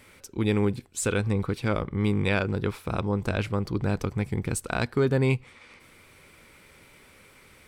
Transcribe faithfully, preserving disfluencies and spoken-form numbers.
Ugyanúgy szeretnénk, hogyha minél nagyobb felbontásban tudnátok nekünk ezt elküldeni.